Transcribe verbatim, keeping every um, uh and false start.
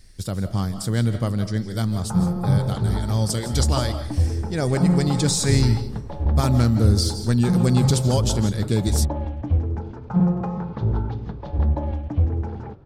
just having a pint. So we ended up having a drink with them last night, uh, that night, and also just like, you know, when you when you just see band members, when you when you've just watched them at a gig, it's